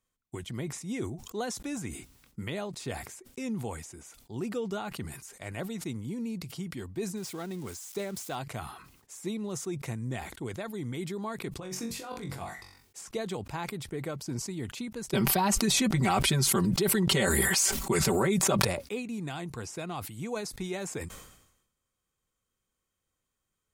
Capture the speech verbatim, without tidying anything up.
which makes you less busy. Mail checks, invoices, legal documents, and everything you need to keep your business running with Stamps dot com. Seamlessly connect with every major marketplace and shopping cart. Schedule package pickups and see your cheapest and fastest shipping options from different carriers with rates up to eighty-nine percent off U S P S and